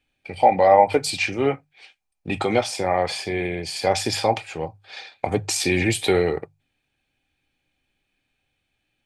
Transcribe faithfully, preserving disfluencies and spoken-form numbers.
Je comprends. Bah, en fait, si tu veux, l'e-commerce, c'est un- c'est, c'est assez simple, tu vois. En fait, c'est juste, euh,